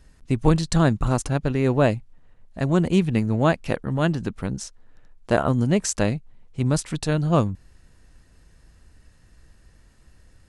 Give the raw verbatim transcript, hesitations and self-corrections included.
The appointed time passed happily away, and one evening the White Cat reminded the Prince that on the next day he must return home.